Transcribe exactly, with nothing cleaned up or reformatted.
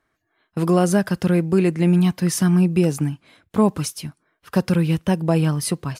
В глаза, которые были для меня той самой бездной, пропастью, в которую я так боялась упасть.